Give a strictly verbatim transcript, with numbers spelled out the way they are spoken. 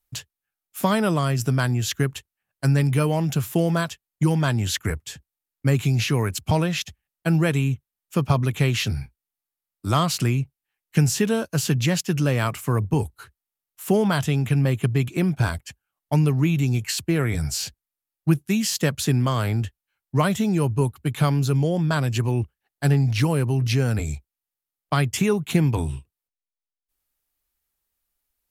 finalize the manuscript, and then go on to format your manuscript, making sure it's polished and ready for publication. Lastly, consider a suggested layout for a book. Formatting can make a big impact on the reading experience. With these steps in mind, writing your book becomes a more manageable and enjoyable journey. By Teal Kimball.